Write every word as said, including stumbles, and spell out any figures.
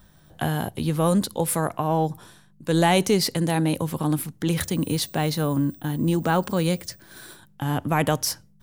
uh, je woont, of er al beleid is en daarmee of er al een verplichting is bij zo'n uh, nieuwbouwproject, uh, waar dat